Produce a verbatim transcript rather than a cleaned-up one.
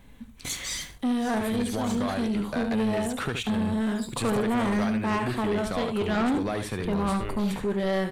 there's one guy uh, and then there's Christian, which is like one guy, and then the WikiLeaks article, which is what they said it was.